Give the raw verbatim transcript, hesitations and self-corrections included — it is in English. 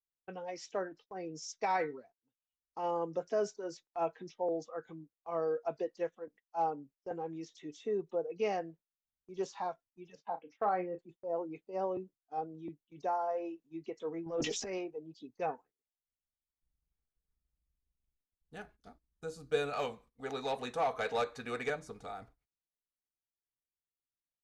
when I started playing Skyrim. Um, Bethesda's uh, controls are com are a bit different um, than I'm used to too. But again, you just have you just have to try it. If you fail, you fail. Um, you you die. You get to reload your save, and you keep going. Yeah, this has been a really lovely talk. I'd like to do it again sometime.